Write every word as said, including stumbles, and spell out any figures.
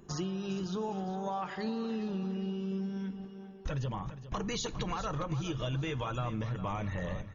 तर्जमा, और बेशक तुम्हारा रब ही गलबे वाला मेहरबान है।